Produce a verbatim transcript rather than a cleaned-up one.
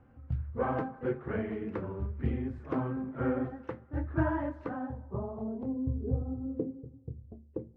Rock the cradle, peace on earth. The Christ child born in glory.